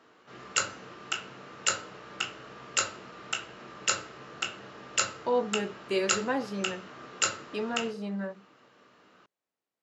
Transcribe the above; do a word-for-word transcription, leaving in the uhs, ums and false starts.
Oh, meu Deus, imagina. Imagina.